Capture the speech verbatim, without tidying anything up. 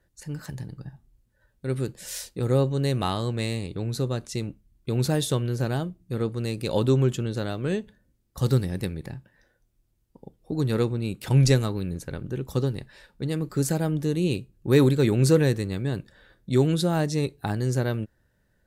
생각한다는 거야. 여러분, 여러분의 마음에 용서받지 용서할 수 없는 사람, 여러분에게 어둠을 주는 사람을 걷어내야 됩니다. 혹은 여러분이 경쟁하고 있는 사람들을 걷어내야. 왜냐하면 그 사람들이 왜 우리가 용서를 해야 되냐면, 용서하지 않은 사람,